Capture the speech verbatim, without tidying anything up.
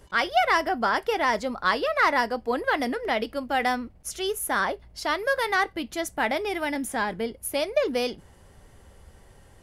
ஐயராக பாக்கியராஜும் ஐயனாராக பொன்வண்ணனும் நடிக்கும் படம். ஸ்ரீ சாய் சண்முகனார் பிக்சர்ஸ் பட நிறுவனம் சார்பில் செந்தில்வேல்